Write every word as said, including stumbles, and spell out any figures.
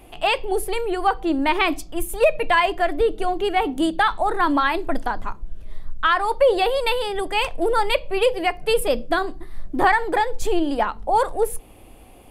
एक मुस्लिम युवक की महज इसलिए पिटाई कर दी क्योंकि वह गीता और रामायण पढ़ता था। आरोपी यही नहीं रुके, उन्होंने पीड़ित व्यक्ति से दम धर्म ग्रंथ छीन लिया और उस